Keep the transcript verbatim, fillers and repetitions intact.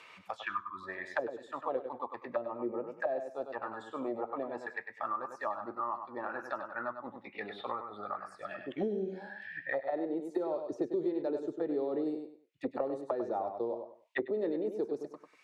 faceva così, sai, ci sono quelli appunto che ti danno un libro di testo, ti arrangi sul libro, quelli invece che ti fanno lezione, dicono no, tu vieni a lezione, prendi appunto, ti chiedo solo le cose della lezione. E all'inizio, se tu vieni dalle superiori, ti trovi spaesato, e quindi all'inizio questi